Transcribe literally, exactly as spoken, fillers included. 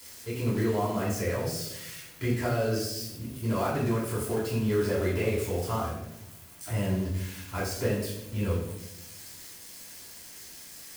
making real online sales, because, you know, I've been doing it for fourteen years every day, full time. And I've spent, you know,